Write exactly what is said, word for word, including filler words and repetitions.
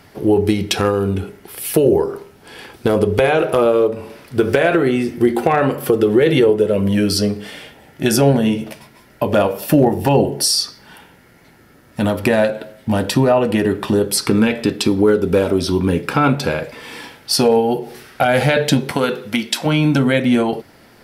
will be turned four. Now the bat uh, the battery requirement for the radio that I'm using is only about four volts, and I've got my two alligator clips connected to where the batteries will make contact. So I had to put between the radio